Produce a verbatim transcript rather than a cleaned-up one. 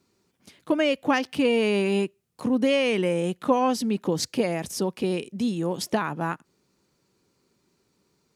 come qualche crudele e cosmico scherzo che Dio stava